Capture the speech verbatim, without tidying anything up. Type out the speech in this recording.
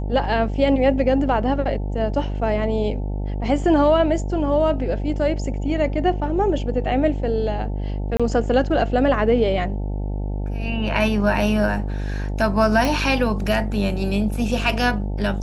لا، في انميات بجد بعدها بقت تحفة يعني. بحس ان هو ميزته ان هو بيبقى فيه تايبس كتيرة كده، فاهمة؟ مش بتتعمل في ال- في المسلسلات والافلام العادية يعني. اوكي، ايوه ايوه. طب والله حلو بجد، يعني ان انتي في حاجة لما